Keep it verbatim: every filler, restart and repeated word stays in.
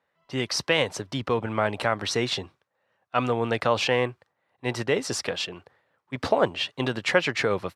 to the expanse of deep, open-minded conversation. I'm the one they call Shane, and in today's discussion, we plunge into the treasure trove of